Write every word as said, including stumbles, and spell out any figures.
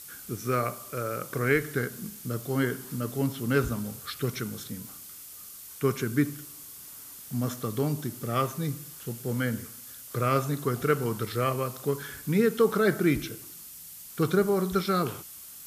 za projekte na koje na koncu ne znamo što ćemo s njima. To će biti mastodonti prazni, po meni, prazni koje treba održavati. Nije to kraj priče, to treba održavati.